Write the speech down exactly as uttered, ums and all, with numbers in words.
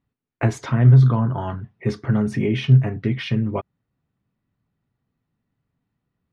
As time has gone on, his pronunciation and diction while